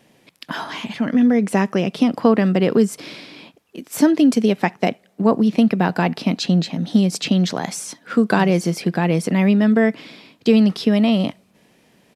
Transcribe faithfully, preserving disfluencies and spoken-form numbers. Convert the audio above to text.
oh, I don't remember exactly. I can't quote him, but it was it's something to the effect that what we think about God can't change him. He is changeless. Who God is is who God is. And I remember during the Q and A,